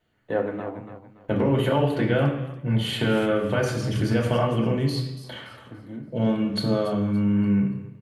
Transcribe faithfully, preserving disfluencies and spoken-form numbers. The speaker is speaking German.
Ja, genau. Ja, Bro, ich auch, Digga. Und ich äh, weiß jetzt nicht, wir sind ja von anderen Unis. Mhm. Und ähm,